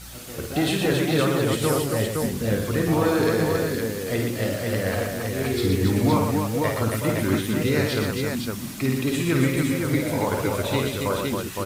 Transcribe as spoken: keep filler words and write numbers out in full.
Det synes jeg synes, det er også at forstå, at på den måde at jura er konfliktløsning. Det er altså, det synes jeg virkelig for højt for